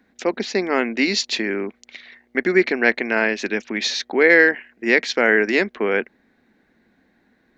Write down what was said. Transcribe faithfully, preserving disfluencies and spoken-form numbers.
focusing on these two, maybe we can recognize that if we square the x value of the input,